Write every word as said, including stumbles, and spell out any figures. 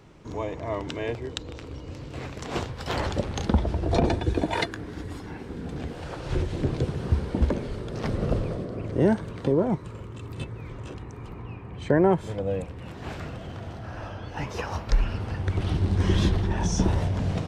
Weigh our measure. Yeah, they will. Sure enough. Look at that. Thank you. Yes.